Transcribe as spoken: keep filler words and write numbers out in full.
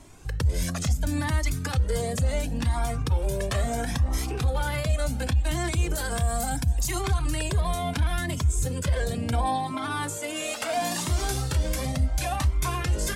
Just the magic of this ignite moment. You know I ain't a big believer, but you got me on my knees and telling all my secrets. Your eyes